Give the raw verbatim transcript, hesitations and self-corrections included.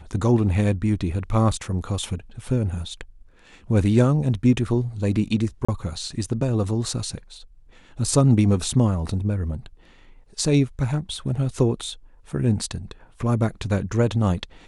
the golden-haired beauty had passed from Cosford to Fernhurst, where the young and beautiful Lady Edith Brocas is the belle of all Sussex, a sunbeam of smiles and merriment, save perhaps when her thoughts, for an instant, fly back to that dread night